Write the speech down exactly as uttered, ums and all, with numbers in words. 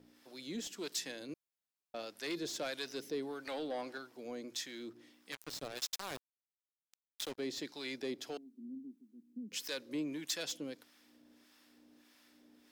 we used to attend, uh, they decided that they were no longer going to emphasize tithe. So basically, they told the members of the church that being New Testament